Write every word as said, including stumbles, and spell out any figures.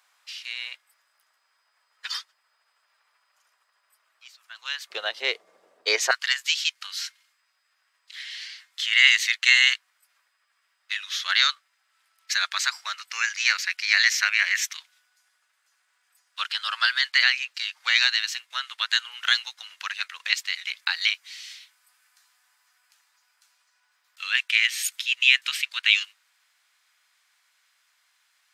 que y su rango de espionaje es a tres dígitos. Quiere decir que el usuario se la pasa jugando todo el día, o sea que ya le sabe a esto. Porque normalmente alguien que juega de vez en cuando va a tener un rango como por ejemplo este, el de Ale. Lo ven que es quinientos cincuenta y uno.